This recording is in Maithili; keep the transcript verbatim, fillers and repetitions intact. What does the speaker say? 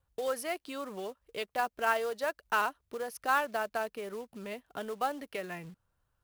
ओजे क्यूर्वो एकटा प्रायोजक आ पुरस्कार दाता के रूपमे अनुबन्ध कयलनि।